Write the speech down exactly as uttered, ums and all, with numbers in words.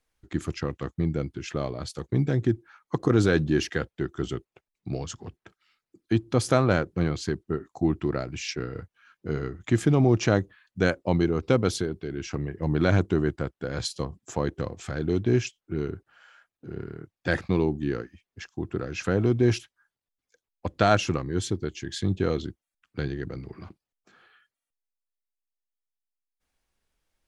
kifacsartak mindent és lealáztak mindenkit, akkor ez egy és kettő között mozgott. Itt aztán lehet nagyon szép kulturális kifinomultság, de amiről te beszéltél, és ami, ami lehetővé tette ezt a fajta fejlődést, technológiai és kulturális fejlődést, a társadalmi összetettség szintje az itt lényegében nulla.